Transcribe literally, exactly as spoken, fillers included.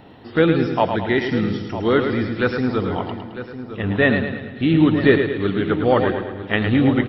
fulfilled his obligations towards these blessings or not. And then he who did will be rewarded, and he who